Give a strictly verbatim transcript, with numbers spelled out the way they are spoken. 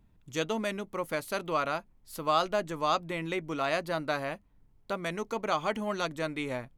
ਜਦੋਂ ਮੈਨੂੰ ਪ੍ਰੋਫੈਸਰ ਦੁਆਰਾ ਸਵਾਲ ਦਾ ਜਵਾਬ ਦੇਣ ਲਈ ਬੁਲਾਇਆ ਜਾਂਦਾ ਹੈ ਤਾਂ ਮੈਨੂੰ ਘਬਰਾਹਟ ਹੋਣ ਲੱਗ ਜਾਂਦੀ ਹੈ।